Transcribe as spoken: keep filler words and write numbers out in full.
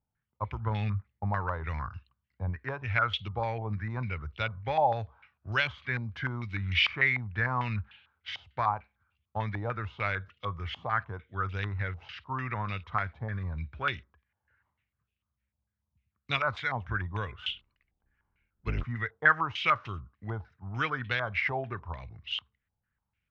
upper bone on my right arm. And it has the ball on the end of it. That ball rests into the shaved down spot on the other side of the socket where they have screwed on a titanium plate. Now that sounds pretty gross, but if you've ever suffered with really bad shoulder problems,